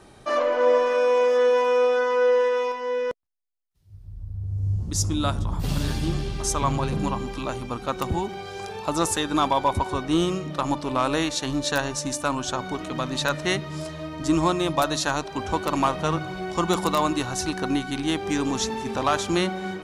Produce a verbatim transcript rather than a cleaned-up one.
बिस्मिल्लाहिर्रहमानिर्रहीम। अस्सलामु अलैकुम रहमतुल्लाहि वबरकातुहू। हज़रत सैयदना बाबा फ़खरुद्दीन रहमतुल्लाह अलैह शहीनशाह सिस्तान और शाहपुर के बादशाह थे, जिन्होंने बादशाहत को ठोकर मारकर क़ुर्ब खुदावंदी हासिल करने के लिए पीर मुर्शिद की तलाश में